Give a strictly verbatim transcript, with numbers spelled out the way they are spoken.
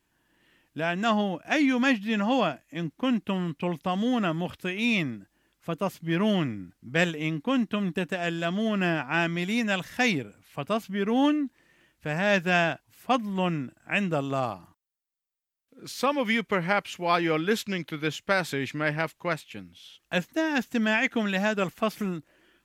لأنه أي مجد هو إن كنتم تلطمون مخطئين فتصبرون، بل إن كنتم تتألمون عاملين الخير فتصبرون فهذا فضل عند الله. Some of you perhaps while you're listening to this passage may have questions. أثناء استماعكم لهذا الفصل